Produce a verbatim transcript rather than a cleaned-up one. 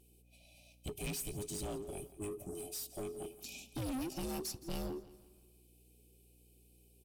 A piece that was designed by Will Price only. Yeah, that's no.